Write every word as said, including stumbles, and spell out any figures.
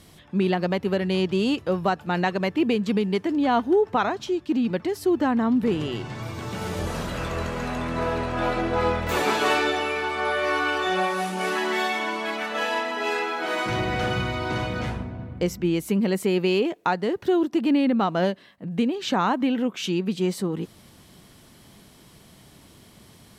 මීළඟ මැතිවරණයේදී වත්මන් අගමැති බෙන්ජමින් නෙතන්යාහු පරාජය කිරීමට සූදානම් වේ. එස් බී එස් සිංහල සේවයේ අද ප්‍රවෘත්ති ගෙනෙන මම දිනේෂා දිල්රුක්ෂී විජේසූරි.